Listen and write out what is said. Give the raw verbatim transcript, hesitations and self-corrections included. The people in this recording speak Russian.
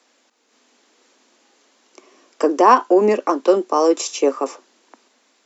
когда умер антон павлович чехов?